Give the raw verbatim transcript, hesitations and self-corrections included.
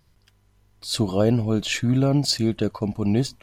Zu Reinholds Schülern zählt der Komponist